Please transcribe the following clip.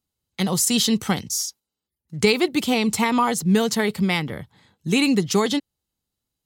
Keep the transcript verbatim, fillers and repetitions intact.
an Ossetian prince. David became Tamar's military commander, leading the Georgian